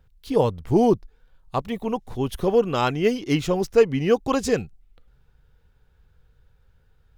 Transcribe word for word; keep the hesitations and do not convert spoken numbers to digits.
কি অদ্ভুত! আপনি কোনও খোঁজখবর না নিয়েই এই সংস্থায় বিনিয়োগ করেছেন!